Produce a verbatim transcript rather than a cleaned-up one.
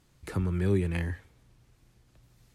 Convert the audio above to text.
become a millionaire.